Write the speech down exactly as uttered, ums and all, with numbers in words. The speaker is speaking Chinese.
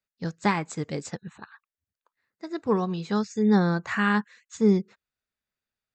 又再次被惩罚。但是普罗米修斯呢，他是